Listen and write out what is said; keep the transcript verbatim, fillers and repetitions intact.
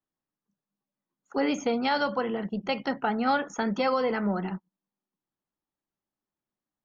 Fue diseñado por el arquitecto español Santiago de la Mora.